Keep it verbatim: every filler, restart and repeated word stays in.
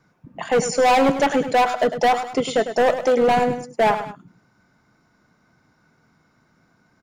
reçoit le territoire autour du château de Landsberg.